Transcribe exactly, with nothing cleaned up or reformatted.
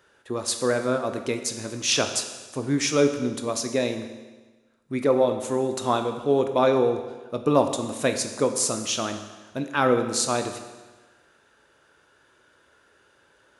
To us forever are the gates of heaven shut, for who shall open them to us again? We go on for all time, abhorred by all, a blot on the face of God's sunshine, an arrow in the side of